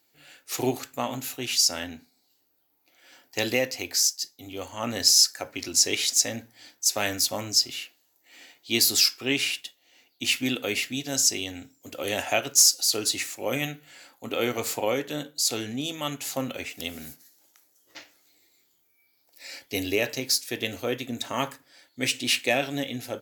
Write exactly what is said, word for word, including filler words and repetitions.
fruchtbar und frisch sein. Der Lehrtext in Johannes Kapitel sechzehn, zweiundzwanzig. Jesus spricht: Ich will euch wiedersehen, und euer Herz soll sich freuen, und eure Freude soll niemand von euch nehmen. Den Lehrtext für den heutigen Tag möchte ich gerne in Verbindung